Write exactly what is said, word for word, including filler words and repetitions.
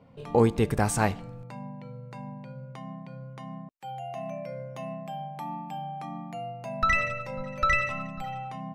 おいてください。